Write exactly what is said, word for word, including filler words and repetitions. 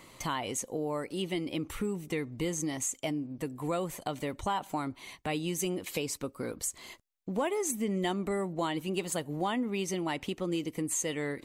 monetize or even improve their business and the growth of their platform by using Facebook groups. What is the number one, if you can give us like one reason why people need to consider